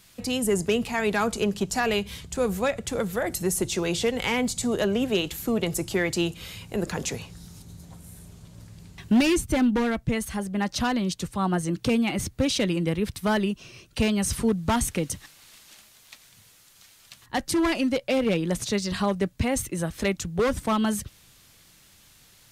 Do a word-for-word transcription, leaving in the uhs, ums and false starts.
is being carried out in Kitale to avert, to avert this situation and to alleviate food insecurity in the country. Maize-stem borer pest has been a challenge to farmers in Kenya, especially in the Rift Valley, Kenya's food basket. A tour in the area illustrated how the pest is a threat to both farmers